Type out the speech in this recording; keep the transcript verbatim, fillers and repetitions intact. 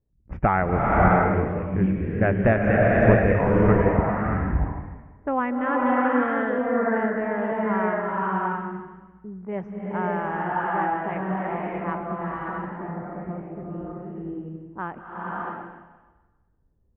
style of music. That, that's it. That's what they are. So I'm not sure whether um, this uh, website will have some supposed to be uh,